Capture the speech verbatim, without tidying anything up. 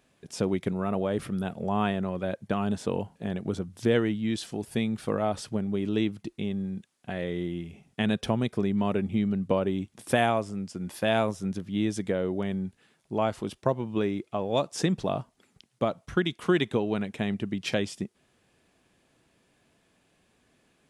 so we can run away from that lion or that dinosaur. And it was a very useful thing for us when we lived in a anatomically modern human body thousands and thousands of years ago, when life was probably a lot simpler, but pretty critical when it came to be chased in.